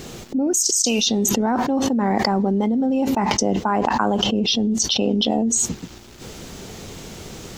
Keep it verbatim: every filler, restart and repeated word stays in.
Most stations throughout North America were minimally affected by the allocations changes.